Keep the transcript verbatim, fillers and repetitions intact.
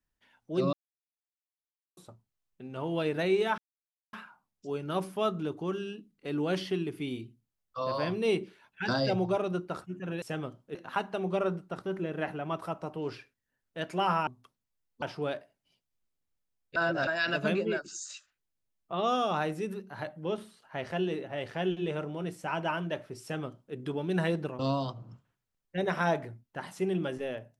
اه. وادي فرصة ان هو يريح وينفض لكل الوش اللي فيه. انت اه. فاهمني؟ حتى ايوه. مجرد التخطيط للسمك، حتى مجرد التخطيط للرحله ما تخططوش، اطلعها عشوائي. انا يعني انت افاجئ فاهمني؟ نفسي. اه هيزيد ه- بص، هيخلي هيخلي هرمون السعاده عندك في السمك، الدوبامين هيضرب. اه. تاني حاجه تحسين المزاج.